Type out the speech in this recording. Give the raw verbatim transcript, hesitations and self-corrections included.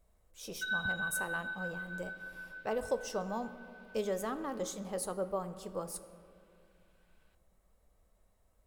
شیش ماه مثلا آینده. ولی خب شما اجازه هم نداشتین حساب بانکی باز